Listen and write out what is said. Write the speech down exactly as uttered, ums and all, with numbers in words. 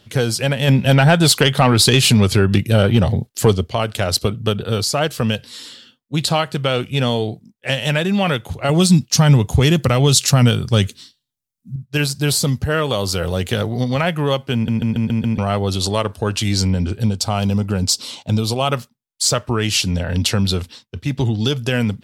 because, and, and, and I had this great conversation with her, uh, you know, for the podcast, but, but aside from it, we talked about, you know, and, and I didn't want to, I wasn't trying to equate it, but I was trying to like, there's, there's some parallels there. Like uh, when, when I grew up in, in, in, in where I was, there's a lot of Portuguese and, and, and Italian immigrants, and there was a lot of separation there in terms of the people who lived there and the,